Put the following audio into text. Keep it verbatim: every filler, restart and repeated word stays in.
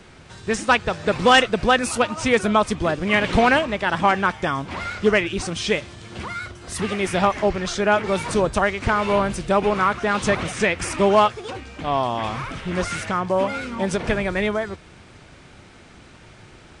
This is like the, the blood the blood and sweat and tears of Melty Blood. When you're in a corner and they got a hard knockdown, you're ready to eat some shit. Suika needs to help open this shit up. He goes into a target combo, into double knockdown, Tekken six. Go up. Aw, he misses his combo. Ends up killing him anyway.